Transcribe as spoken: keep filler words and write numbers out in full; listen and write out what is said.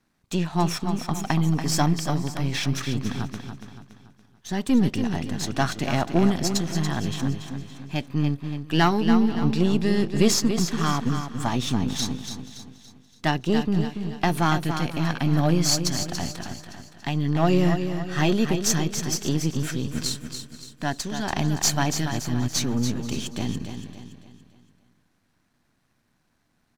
die Hoffnung auf einen gesamteuropäischen Frieden ab. Seit dem Mittelalter, so dachte er, ohne es zu verherrlichen, hätten Glauben und Liebe, Wissen und Haben weichen müssen. Dagegen erwartete er ein neues Zeitalter, eine neue, heilige Zeit des ewigen Friedens. Dazu sei eine zweite Reformation nötig, denn